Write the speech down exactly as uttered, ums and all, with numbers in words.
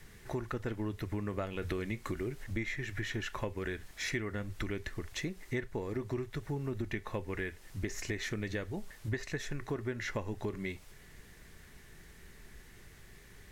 কলকাতার গুরুত্বপূর্ণ বাংলা দৈনিকগুলোর বিশেষ বিশেষ খবরের শিরোনাম তুলে ধরছি। এরপর গুরুত্বপূর্ণ দুটি খবরের বিশ্লেষণে যাব। বিশ্লেষণ করবেন সহকর্মী